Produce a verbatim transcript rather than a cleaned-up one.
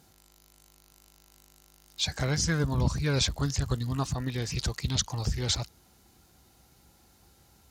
Se carece de homología de secuencia con ninguna familia de citoquinas conocidas actualmente.